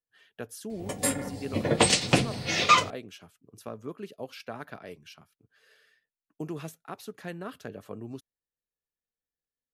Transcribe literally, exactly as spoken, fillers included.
Dazu geben sie dir noch immer positive Eigenschaften. Und zwar wirklich auch starke Eigenschaften. Und du hast absolut keinen Nachteil davon. Du musst